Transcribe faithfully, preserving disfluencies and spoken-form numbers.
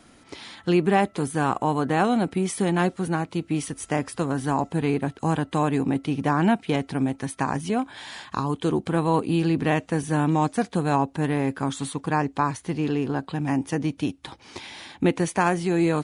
Libreto za ovo delo napisao je najpoznatiji pisac tekstova za opere i oratorijume tih dana, Pietro Metastasio, autor upravo i libreta za Mozartove opere kao što su Kralj pastir ili La Clemenza di Tito. Metastasio je